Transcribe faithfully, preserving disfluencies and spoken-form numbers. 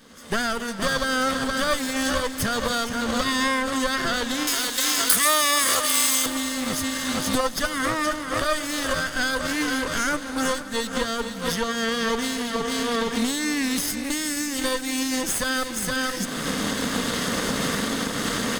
در دلم غیر تولا علی دو جهان غیر علی امر دگر جاری نیست. می نویسم